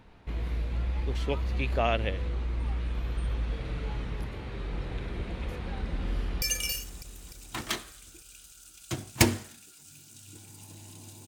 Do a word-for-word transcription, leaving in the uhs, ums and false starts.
उस वक्त की कार है।